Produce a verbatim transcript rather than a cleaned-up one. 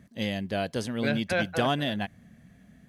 and uh, it doesn't really need to be done. And I